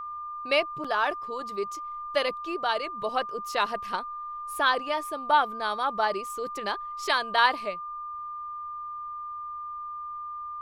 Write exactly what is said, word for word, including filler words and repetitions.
ਮੈਂ ਪੁਲਾੜ ਖੋਜ ਵਿੱਚ ਤਰੱਕੀ ਬਾਰੇ ਬਹੁਤ ਉਤਸ਼ਾਹਿਤ ਹਾਂ! ਸਾਰੀਆਂ ਸੰਭਾਵਨਾਵਾਂ ਬਾਰੇ ਸੋਚਣਾ ਸ਼ਾਨਦਾਰ ਹੈ।